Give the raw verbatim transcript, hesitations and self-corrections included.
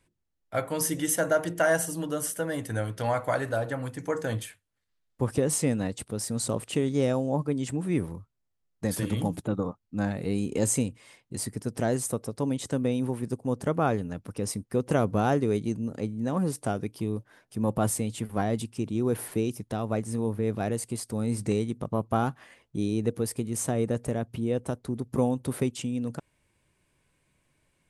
a conseguir se adaptar a essas mudanças também, entendeu? Então a qualidade é muito importante. Porque assim, né? Tipo assim, o software ele é um organismo vivo dentro do Sim, computador, né? E assim, isso que tu traz está totalmente também envolvido com o meu trabalho, né? Porque assim, porque o trabalho, ele, n- ele não é um resultado que o, que o meu paciente vai adquirir o efeito e tal, vai desenvolver várias questões dele, papapá, e depois que ele sair da terapia, tá tudo pronto, feitinho,